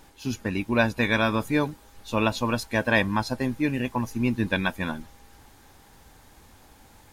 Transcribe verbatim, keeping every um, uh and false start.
Sus películas de graduación son las obras que atraen más atención y reconocimiento internacional.